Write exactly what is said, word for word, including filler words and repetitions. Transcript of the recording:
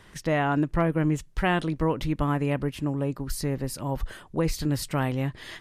Down. The program is proudly brought to you by the Aboriginal Legal Service of Western Australia.